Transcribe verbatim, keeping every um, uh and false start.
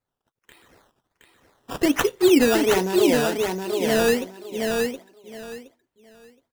Beth yw arian ar ôl?